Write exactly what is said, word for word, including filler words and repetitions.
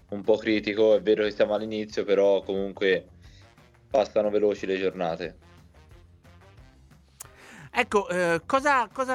un po' critico. È vero che siamo all'inizio, però comunque passano veloci le giornate. Ecco, eh, cosa, cosa